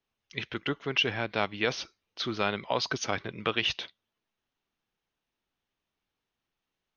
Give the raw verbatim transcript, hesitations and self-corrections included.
Ich beglückwünsche Herrn Davies zu seinem ausgezeichneten Bericht.